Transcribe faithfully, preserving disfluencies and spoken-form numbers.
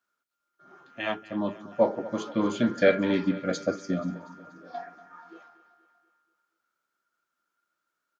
È anche molto poco costoso in termini di prestazioni.